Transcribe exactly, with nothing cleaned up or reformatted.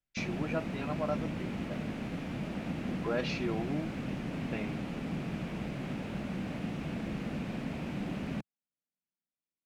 U já tem a namorada dele, cara. O Flash U tem.